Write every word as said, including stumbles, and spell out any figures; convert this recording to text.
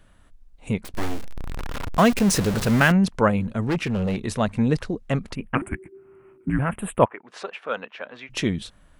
he explained. I consider that a man's brain originally is like a little empty attic. You have to stock it with such furniture as you choose.